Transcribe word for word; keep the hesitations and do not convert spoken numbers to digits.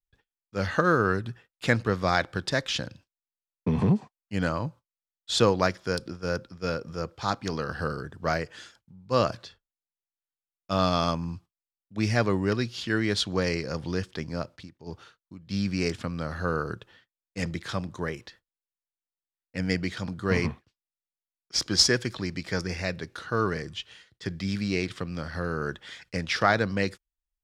the herd can provide protection. Mm-hmm. You know, so like the the the the popular herd, right? But um, we have a really curious way of lifting up people who deviate from the herd and become great, and they become great mm-hmm. specifically because they had the courage to deviate from the herd and try to make